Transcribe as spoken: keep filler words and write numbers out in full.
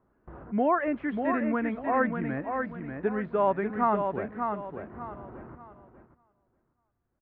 More interested More in winning interested argument, in winning argument than resolving conflict. conflict.